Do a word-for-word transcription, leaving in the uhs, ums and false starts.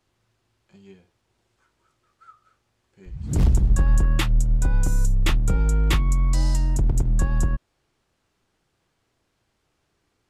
And yeah. Peace.